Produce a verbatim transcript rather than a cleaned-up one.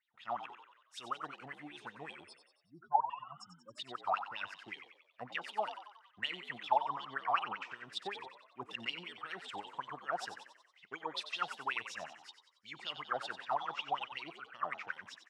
Comedy, celebrity interviews and news. You call the shots and that's your podcast too. And guess what? Now you can call them on your auto insurance too, with the Name Your Price tool from Progressive. It works just the way it sounds. You tell Progressive how much you want to pay for car insurance,